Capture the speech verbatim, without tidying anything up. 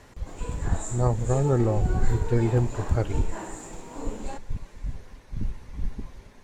Now run along and tell him to hurry.